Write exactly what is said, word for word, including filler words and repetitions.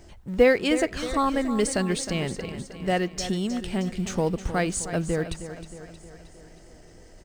There is a common misunderstanding that a team can control the price of their t-